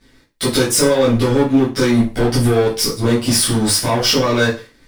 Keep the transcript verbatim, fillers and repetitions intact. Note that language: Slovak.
toto je celé len dohodnutý podvod, zmenky sú sfalšované.